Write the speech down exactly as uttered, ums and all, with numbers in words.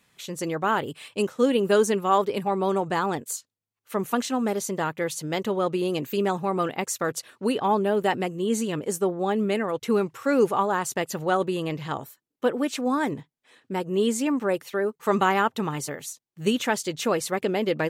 in your body, including those involved in hormonal balance. From functional medicine doctors to mental well-being and female hormone experts, we all know that magnesium is the one mineral to improve all aspects of well-being and health. But which one? Magnesium Breakthrough from Bioptimizers, the trusted choice recommended by